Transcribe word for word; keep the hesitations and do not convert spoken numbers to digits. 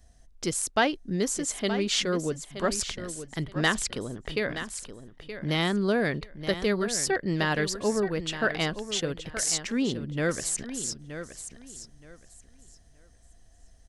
Despite Missus Despite Henry Sherwood's Missus brusqueness, Henry Sherwood's and, brusqueness masculine appearance, and masculine appearance, Nan learned Nan that there were certain matters were over certain which her aunt showed extreme, extreme nervousness. nervousness.